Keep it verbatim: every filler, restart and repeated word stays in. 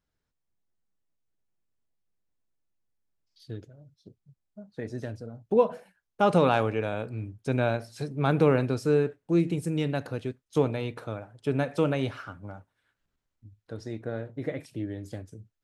是的，是的，所以是这样子了。不过到头来，我觉得，嗯，真的是蛮多人都是不一定是念那科就做那一科了，就那做那一行了，都是一个一个 experience 这样子。